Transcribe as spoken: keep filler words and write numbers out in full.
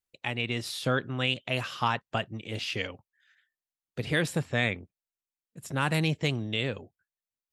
and it is certainly a hot button issue. But here's the thing. It's not anything new.